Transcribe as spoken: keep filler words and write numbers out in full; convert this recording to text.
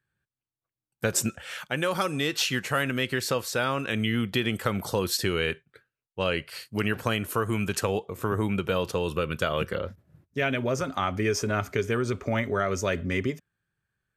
That's I know how niche you're trying to make yourself sound, and you didn't come close to it. Like when you're playing "For Whom the Toll For Whom the Bell Tolls" by Metallica. Yeah, and it wasn't obvious enough because there was a point where I was like, maybe